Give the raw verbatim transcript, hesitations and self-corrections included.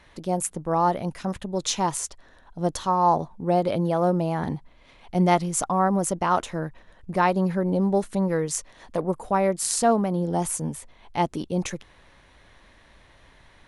against the broad and comfortable chest of a tall red and yellow man, and that his arm was about her, guiding her nimble fingers that required so many lessons at the intricate